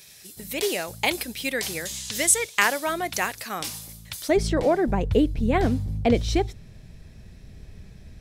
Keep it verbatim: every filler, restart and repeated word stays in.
video, and computer gear, visit Adorama dot com. Place your order by eight p m and it ships